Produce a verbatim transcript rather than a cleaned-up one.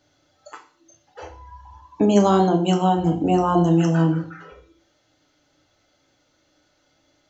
милана милана милана милана